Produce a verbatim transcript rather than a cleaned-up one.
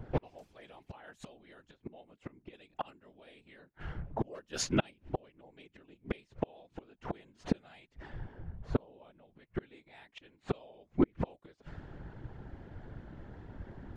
the whole plate on fire, so we are just moments from getting underway here. Gorgeous night. Boy, no Major League Baseball for the Twins tonight. So uh, no Victory League action, so we focus.